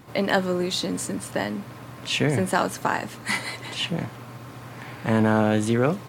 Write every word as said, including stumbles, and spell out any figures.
an evolution since then. Sure. Since I was five. Sure. And uh, Zero?